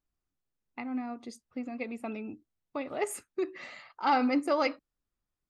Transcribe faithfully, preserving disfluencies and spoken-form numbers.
I don't know, just please don't get me something pointless. um, and so like